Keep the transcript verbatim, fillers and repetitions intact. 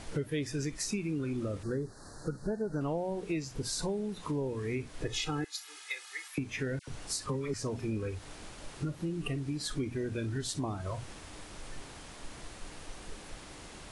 Her face is exceedingly lovely, but better than all is the soul's glory that shines through every feature so exultingly. Nothing can be sweeter than her smile.